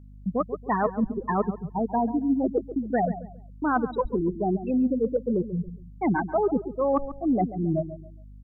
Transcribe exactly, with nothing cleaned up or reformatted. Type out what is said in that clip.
Worked out into the outer sky by giving her bits of bread, while the chickens went in to look at the litter, and I told her to go and left me there.